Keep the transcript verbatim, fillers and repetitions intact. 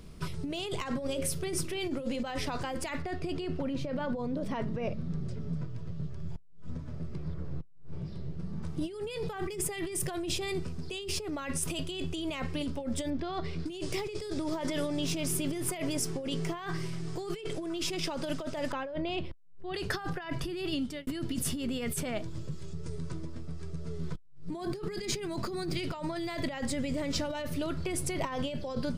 Mail এবং express train রবিবার সকাল চারটা থেকে পরিষেবা বন্ধ থাকবে। ইউনিয়ন পাবলিক সার্ভিস কমিশন তেইশে মার্চ থেকে তিন এপ্রিল পর্যন্ত নির্ধারিত দু হাজার উনিশের সিভিল সার্ভিস পরীক্ষা কোভিড উনিশের সতর্কতার কারণে পরীক্ষা প্রার্থীদের ইন্টারভিউ পিছিয়ে দিয়েছে। মধ্যপ্রদেশের মুখ্যমন্ত্রী কমলনাথ রাজ্য বিধানসভায় ফ্লোর টেস্টের আগে পদ্ধতি